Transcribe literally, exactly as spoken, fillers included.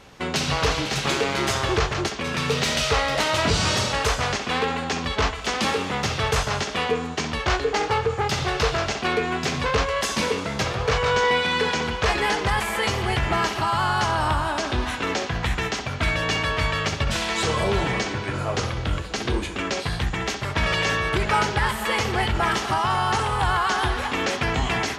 Keep on messing with my heart.